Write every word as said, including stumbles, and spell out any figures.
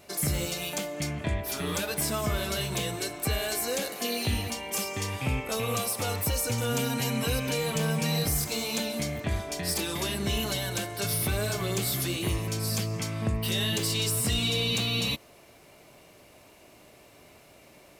Forever toiling in the desert heat, a lost participant in the pyramid scheme. Still we're kneeling at the Pharaoh's feet. Can't you see?